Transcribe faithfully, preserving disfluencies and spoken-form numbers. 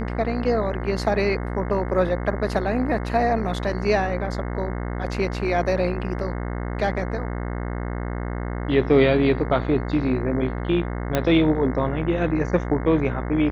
करेंगे और ये सारे फोटो प्रोजेक्टर पे चलाएंगे। अच्छा है यार, नॉस्टैल्जिया आएगा सबको, अच्छी अच्छी यादें रहेंगी। तो क्या कहते हो? ये तो यार, ये तो काफी अच्छी चीज है। बल्कि मैं तो ये वो बोलता हूँ ना कि यार, ये सब फोटोज यहाँ पे भी